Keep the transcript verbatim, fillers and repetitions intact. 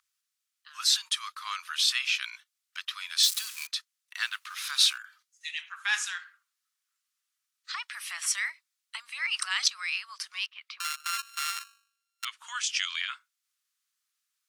Listen to a conversation between a student and a professor. Student professor. Hi, Professor. I'm very glad you were able to make it to my... Of course, Julia.